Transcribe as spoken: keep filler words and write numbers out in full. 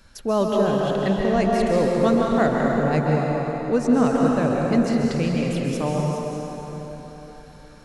This well-judged and polite stroke on the part of Raguel was not without instantaneous results.